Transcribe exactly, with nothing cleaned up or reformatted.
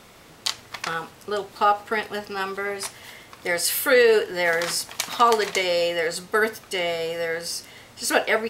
um, little paw print with numbers. There's fruit, there's holiday, there's birthday, there's just about every